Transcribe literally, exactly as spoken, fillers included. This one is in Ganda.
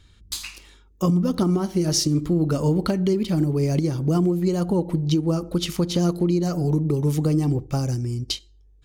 Omubaka Mathias Mpuuga obukadde bitaano bwe yalya bwamuviirako okuggibwa ku kifo ky'akulira oludda oluvuganya mu Paalamenti.